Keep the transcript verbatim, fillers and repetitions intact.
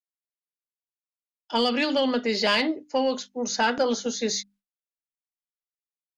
A l'abril del mateix any fou expulsat de l'associació.